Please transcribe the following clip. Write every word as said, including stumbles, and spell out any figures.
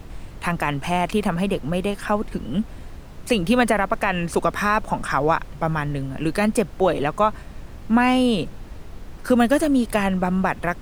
ทางการแพทย์ที่ทำให้เด็กไม่ได้เข้าถึงสิ่งที่มันจะรับประกันสุขภาพของเขาอะประมาณนึงหรือการเจ็บป่วยแล้วก็ไม่คือมันก็จะมีการบำบัดรัก